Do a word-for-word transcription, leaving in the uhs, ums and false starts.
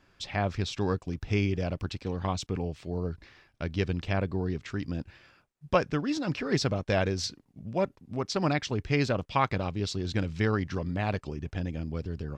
have historically paid at a particular hospital for a given category of treatment. But the reason I'm curious about that is what, what someone actually pays out of pocket obviously is going to vary dramatically depending on whether they're